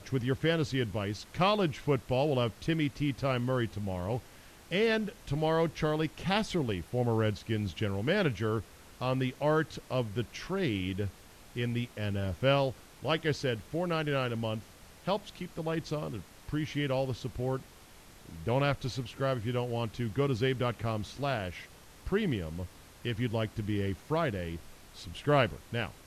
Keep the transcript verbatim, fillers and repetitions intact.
with your fantasy advice. College football, we'll have Timmy Tea Time Murray tomorrow. And tomorrow, Charlie Casserly, former Redskins general manager, on the art of the trade in the N F L. Like I said, four ninety-nine a month helps keep the lights on. Appreciate all the support. You don't have to subscribe if you don't want to. Go to zabe.com slash premium if you'd like to be a Friday subscriber. Now,